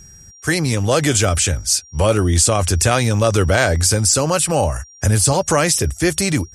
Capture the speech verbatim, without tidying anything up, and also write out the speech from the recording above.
Premium luggage options, buttery soft Italian leather bags, and so much more. And it's all priced at fifty to